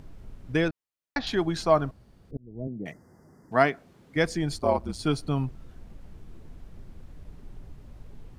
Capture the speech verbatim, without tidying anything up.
There's last year we saw them in the run game, right? Getsy installed the system.